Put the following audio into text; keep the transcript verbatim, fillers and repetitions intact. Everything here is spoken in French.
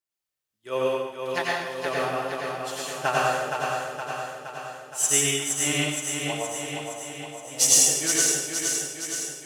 Yo, c'est